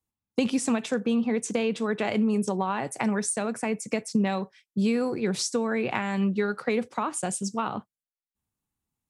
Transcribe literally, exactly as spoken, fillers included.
Thank you so much for being here today, Georgia. It means a lot. And we're so excited to get to know you, your story, and your creative process as well.